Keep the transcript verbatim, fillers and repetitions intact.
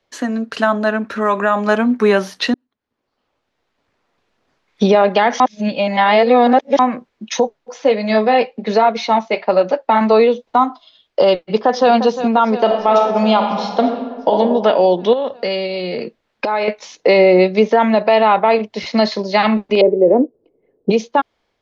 Senin planların, programların bu yaz için? Ya gerçekten Nihal Önal çok seviniyor ve güzel bir şans yakaladık. Ben de o yüzden e, birkaç ay öncesinden bir de başvurumu yapmıştım. Olumlu da oldu. E, gayet e, vizemle beraber yurt dışına açılacağım diyebilirim. Listem